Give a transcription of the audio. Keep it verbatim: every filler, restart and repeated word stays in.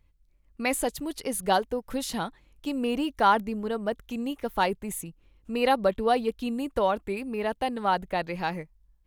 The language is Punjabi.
ਮੈਂ ਸੱਚਮੁੱਚ ਇਸ ਗੱਲ ਤੋਂ ਖੁਸ਼ ਹਾਂ ਕੀ ਮੇਰੀ ਕਾਰ ਦੀ ਮੁਰੰਮਤ ਕਿੰਨੀ ਕਿਫਾਇਤੀ ਸੀ। ਮੇਰਾ ਬਟੂਆ ਯਕੀਨੀ ਤੌਰ 'ਤੇ ਮੇਰਾ ਧੰਨਵਾਦ ਕਰ ਰਿਹਾ ਹੈ!